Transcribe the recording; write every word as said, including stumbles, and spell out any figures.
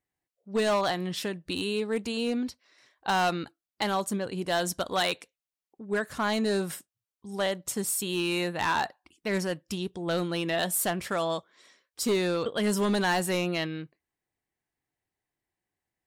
will and should be redeemed. Um, and ultimately he does, but like, we're kind of led to see that there's a deep loneliness central to his womanizing and